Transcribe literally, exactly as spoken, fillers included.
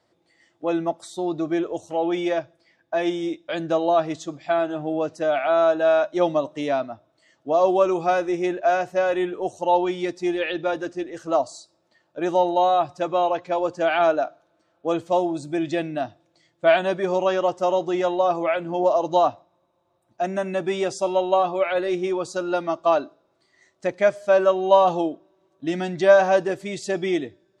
والمقصود بالأخروية أي عند الله سبحانه وتعالى يوم القيامة. وأول هذه الآثار الأخروية لعبادة الإخلاص رضا الله تبارك وتعالى والفوز بالجنة. فعن أبي هريرة رضي الله عنه وأرضاه أن النبي صلى الله عليه وسلم قال: تكفل الله لمن جاهد في سبيله